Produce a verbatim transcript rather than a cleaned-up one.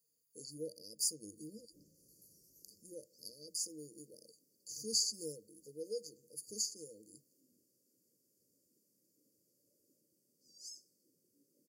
And you are absolutely right. You are absolutely right. Christianity, the religion of Christianity,